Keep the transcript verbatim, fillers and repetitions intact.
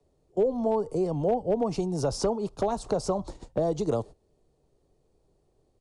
homo, homogeneização e classificação é, de grãos.